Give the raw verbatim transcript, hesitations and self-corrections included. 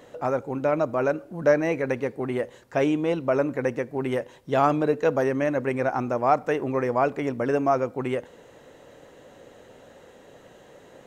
அதற்கு உண்டான பலன் உடனே கிடைக்கக்கூடிய, கைமேல் பலன் கிடைக்கக்கூடிய, யாமிருக்க பயமேன் அப்படிங்கிற அந்த வார்த்தை உங்களுடைய வாழ்க்கையில் பலிதமாகக்கூடிய